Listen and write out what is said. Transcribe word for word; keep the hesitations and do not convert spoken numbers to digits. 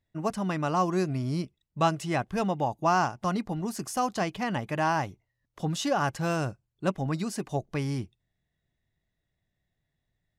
ว่าทำไมมาเล่าเรื่องนี้บางทีอาจเพื่อมาบอกว่าตอนนี้ผมรู้สึกเศร้าใจแค่ไหนก็ได้ผมชื่ออาเธอร์และผมอายุสิบหกปี